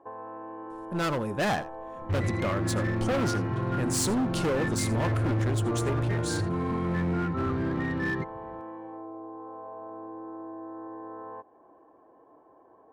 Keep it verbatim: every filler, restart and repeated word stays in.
And not only that, but the darts are poisoned and soon kill the small creatures which they pierce.